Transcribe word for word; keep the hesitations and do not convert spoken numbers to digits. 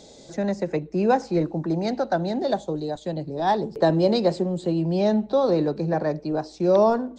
Acciones efectivas y el cumplimiento también de las obligaciones legales. También hay que hacer un seguimiento de lo que es la reactivación